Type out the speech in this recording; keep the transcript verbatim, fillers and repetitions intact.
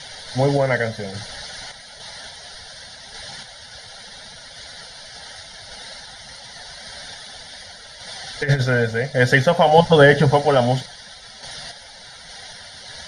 Muy buena canción. Sí, sí, sí, sí. Eh, Se hizo famoso, de hecho, fue por la música.